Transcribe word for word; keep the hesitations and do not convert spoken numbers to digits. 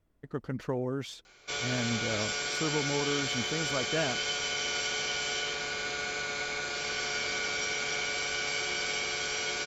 microcontrollers and uh, servo motors and things like that.